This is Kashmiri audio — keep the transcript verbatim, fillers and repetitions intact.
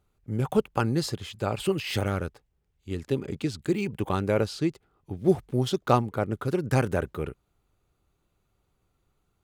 مےٚ کھوٚت پننس رشتہ در سنٛد شرارت ییٚلہ تٔمۍ أکس غریب دکاندارس سۭتۍ وُہ پونٛسہٕ کم کرنہٕ خٲطرٕ درٕ درٕ کٔر۔